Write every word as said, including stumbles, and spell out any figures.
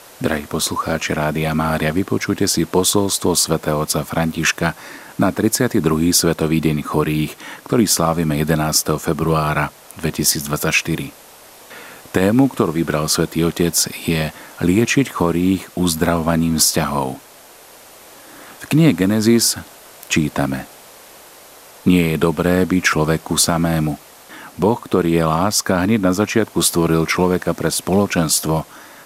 Drahí poslucháči Rádia Mária, vypočujte si posolstvo svätého otca Františka na tridsiaty druhý Svetový deň chorých, ktorý slávime jedenásteho februára dvetisícdvadsaťštyri. Tému, ktorú vybral svätý Otec, je liečiť chorých uzdravovaním vzťahov. V knihe Genesis čítame: Nie je dobré byť človeku samému. Boh, ktorý je láska, hneď na začiatku stvoril človeka pre spoločenstvo,